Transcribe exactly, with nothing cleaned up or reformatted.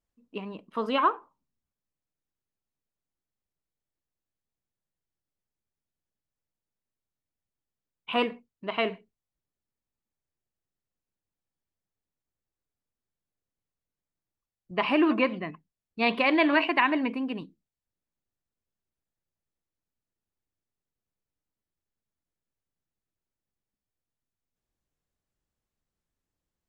يعني فظيعة. حلو، ده حلو. ده حلو جدا. يعني كأن الواحد عامل ميتين جنيه.